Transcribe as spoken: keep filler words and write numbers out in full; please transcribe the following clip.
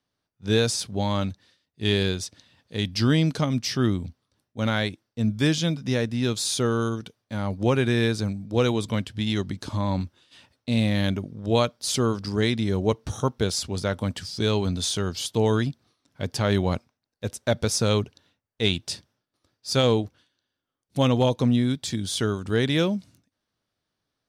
This one is a dream come true. When I envisioned the idea of Served, uh, what it is and what it was going to be or become, and what Served Radio, what purpose was that going to fill in the Served story, I tell you what, it's episode eight. So I want to welcome you to Served Radio.